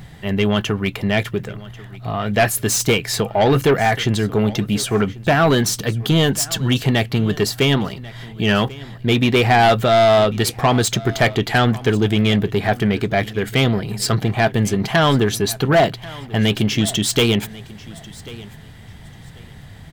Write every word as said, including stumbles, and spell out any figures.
and they want to reconnect with them. Uh, that's the stake. So all of their actions are going to be sort of balanced against reconnecting with this family. You know, maybe they have uh, this promise to protect a town that they're living in, but they have to make it back to their family. Something happens in town, there's this threat, and they can choose to stay in